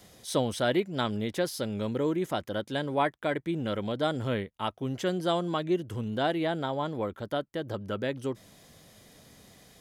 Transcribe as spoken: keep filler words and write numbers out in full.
संवसारीक नामनेच्या संगमरवरी फातरांतल्यान वाट काडपी नर्मदा न्हंय आकुंचन जावन मागीर धुंधार ह्या नांवान वळखतात त्या धबधब्याक जोड